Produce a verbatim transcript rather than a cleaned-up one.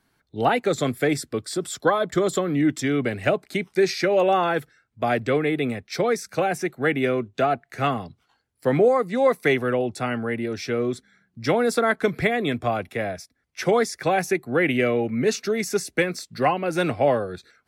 Like us on Facebook, subscribe to us on YouTube, and help keep this show alive by donating at choice classic radio dot com. For more of your favorite old-time radio shows, join us on our companion podcast, Choice Classic Radio, Mystery, Suspense, Dramas, and Horrors,